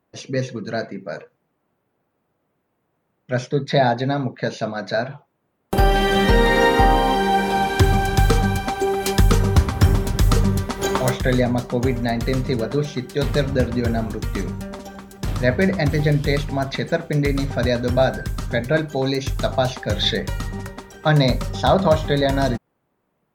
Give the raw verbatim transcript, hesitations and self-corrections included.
S B S Gujarati પર. પ્રસ્તુત છે આજના મુખ્ય સમાચાર. ઓસ્ટ્રેલિયામાં કોવિડ નાઇન્ટીન થી વધુ સિત્યોતેર દર્દીઓના મૃત્યુ. રેપિડ એન્ટિજન ટેસ્ટમાં છેતરપિંડીની ફરિયાદો બાદ ફેડરલ પોલીસ તપાસ કરશે. અને સાઉથ ઓસ્ટ્રેલિયાના